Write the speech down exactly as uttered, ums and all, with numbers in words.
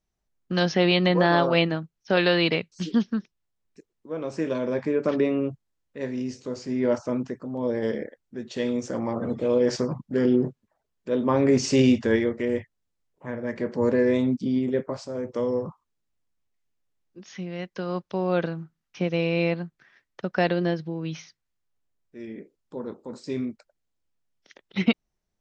No se viene nada Bueno, bueno, solo diré. sí, bueno, sí, la verdad que yo también he visto así bastante como de, de Chainsaw Man y todo eso, del, del manga y sí, te digo que la verdad que pobre Denji le pasa de todo. Sí, de todo por querer tocar unas boobies. Sí, por, por Sim.